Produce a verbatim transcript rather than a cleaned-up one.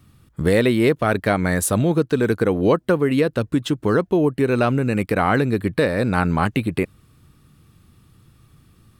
வேலையே பார்க்காம சமூகத்துல இருக்கிற ஓட்ட வழியா தப்பிச்சு பொழப்ப ஓட்டிறலாம்னு நினைக்கிற ஆளுங்ககிட்ட நான் மாட்டிக்கிட்டேன்.